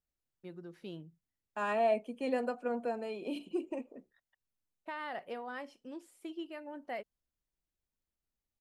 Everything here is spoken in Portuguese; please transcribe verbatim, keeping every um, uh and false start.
amigo do fim. Ah, é? O que que ele anda aprontando aí? Cara, eu acho, não sei o que que acontece.